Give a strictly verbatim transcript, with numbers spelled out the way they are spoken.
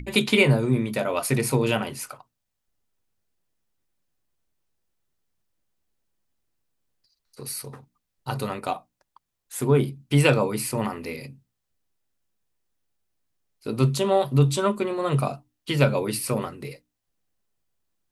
だけ綺麗な海見たら忘れそうじゃないですか。そうそう。あとなんか、すごいピザが美味しそうなんで、そうどっちも、どっちの国もなんかピザが美味しそうなんで、